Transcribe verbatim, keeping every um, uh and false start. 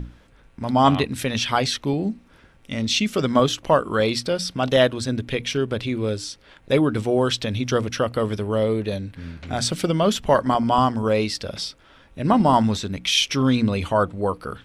My mom wow. didn't finish high school, and she, for the most part, raised us. My dad was in the picture, but he was they were divorced, and he drove a truck over the road. And mm-hmm. uh, so for the most part, my mom raised us. And my mom was an extremely hard worker.